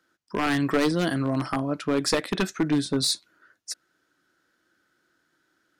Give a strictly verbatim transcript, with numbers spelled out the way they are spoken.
Brian Grazer and Ron Howard were executive producers.